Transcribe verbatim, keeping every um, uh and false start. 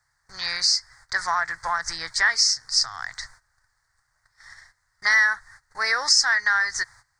news divided by the adjacent side. Now, we also know that